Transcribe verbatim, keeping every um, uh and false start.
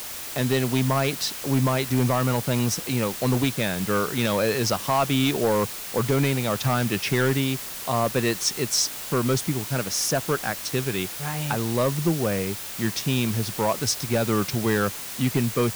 and then we might we might do environmental things, you know, on the weekend, or you know, as a hobby, or or donating our time to charity. Uh, but it's it's for most people kind of a separate activity. Right. I love the way your team has brought this together to where you can both